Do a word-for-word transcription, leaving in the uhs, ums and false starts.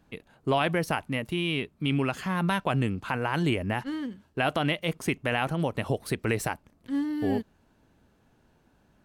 ร้อยบริษัทเนี่ยที่มีมูลค่ามากกว่า หนึ่งพัน ล้านเหรียญ นะแล้วตอนนี้ exit ไปแล้วทั้งหมดเนี่ยหกสิบบริษัทโอ้